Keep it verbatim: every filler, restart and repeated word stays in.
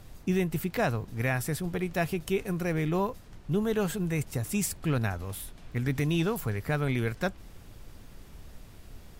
identificado gracias a un peritaje que reveló números de chasis clonados. El detenido fue dejado en libertad